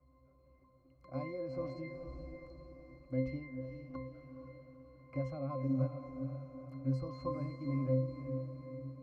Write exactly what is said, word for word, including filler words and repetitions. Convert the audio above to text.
आइए रिसोर्स जी, बैठिए। कैसा रहा दिन भर? रिसोर्सफुल रहे कि नहीं रहे?